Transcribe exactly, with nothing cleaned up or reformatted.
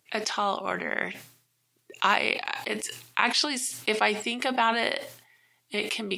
a tall order. I, it's actually, if I think about it, it can be